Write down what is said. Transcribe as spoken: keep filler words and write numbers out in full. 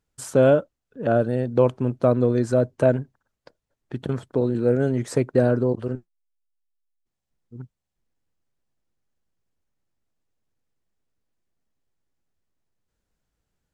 Yani Dortmund'dan dolayı zaten bütün futbolcuların yüksek değerde olduğunu.